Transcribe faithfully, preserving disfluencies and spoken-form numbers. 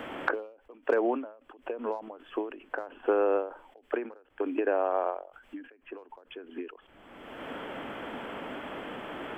că împreună putem lua măsuri ca să oprim răspândirea infecțiilor cu acest virus.